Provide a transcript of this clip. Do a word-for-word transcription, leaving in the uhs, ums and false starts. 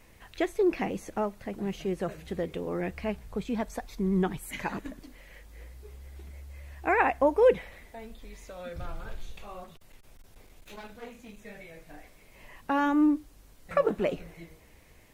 Just in case, I'll take my shoes off to the door, okay? Because you have such nice carpet. All right, all good. Thank you so much. Oh, well, I'm pleased he's going to be okay. Um, probably.